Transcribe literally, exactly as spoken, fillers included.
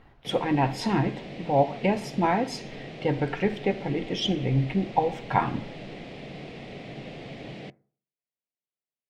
Zu einer Zeit, wo auch erstmals der Begriff der politischen Linken aufkam.